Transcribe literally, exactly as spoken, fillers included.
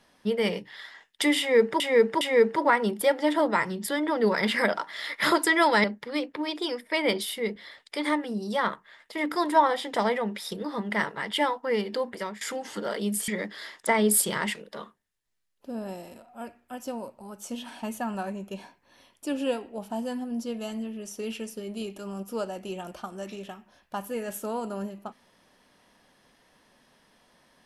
你得就是不是不是不管你接不接受吧，你尊重就完事儿了。然后尊重完不一不一定非得去跟他们一样，就是更重要的是找到一种平衡感吧，这样会都比较舒服的，一起在一起啊什么的。对，而而且我我其实还想到一点，就是我发现他们这边就是随时随地都能坐在地上、躺在地上，把自己的所有东西放